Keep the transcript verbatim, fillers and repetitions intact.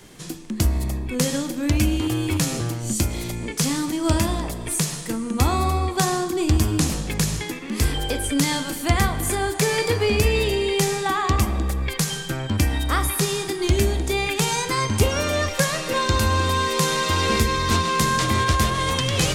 Little breeze, tell me what's come over me. It's never felt so good to be alive. I see the new day in a different light.